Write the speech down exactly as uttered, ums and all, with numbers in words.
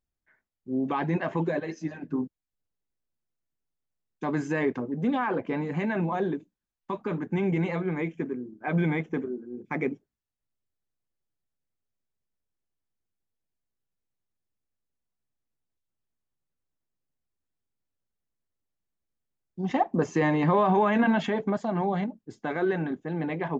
وبعدين افوجئ الاقي سيزون اتنين. طب ازاي؟ طب اديني عقلك، يعني هنا المؤلف فكر ب اتنين جنيه قبل ما يكتب ال... قبل ما يكتب الحاجه دي. مش عارف، بس يعني هو هو هنا انا شايف مثلا هو هنا استغل ان الفيلم نجح